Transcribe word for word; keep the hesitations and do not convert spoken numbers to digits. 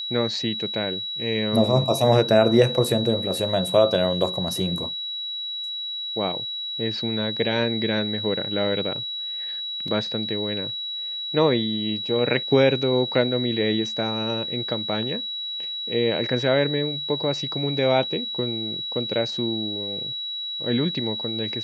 No, sí, total. Eh, Nosotros um, pasamos de tener diez por ciento de inflación mensual a tener un dos coma cinco. wow, es una gran, gran mejora, la verdad. Bastante buena. No, y yo recuerdo cuando Milei estaba en campaña, eh, alcancé a verme un poco así como un debate con, contra su, el último, con el que